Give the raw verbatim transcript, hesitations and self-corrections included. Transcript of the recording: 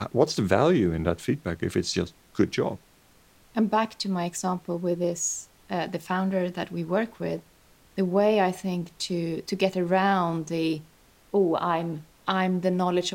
what's the value in that feedback if it's just good job? And back to my example with this, uh, the founder that we work with, the way I think to to get around the, oh, I'm I'm the knowledge